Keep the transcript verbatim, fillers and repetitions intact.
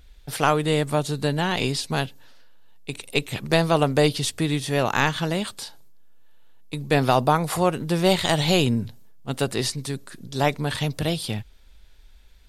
een flauw idee heb wat er daarna is. Maar ik, ik ben wel een beetje spiritueel aangelegd. Ik ben wel bang voor de weg erheen. Want dat is natuurlijk, lijkt me geen pretje.